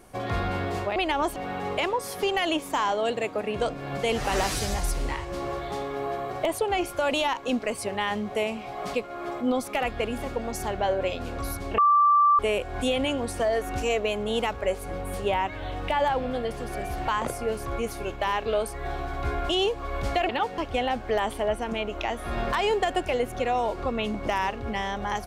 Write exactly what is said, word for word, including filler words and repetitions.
Terminamos. Hemos finalizado el recorrido del Palacio Nacional. Es una historia impresionante que nos caracteriza como salvadoreños. Tienen ustedes que venir a presenciar cada uno de estos espacios, disfrutarlos. Y terminamos aquí en la Plaza de las Américas. Hay un dato que les quiero comentar nada más.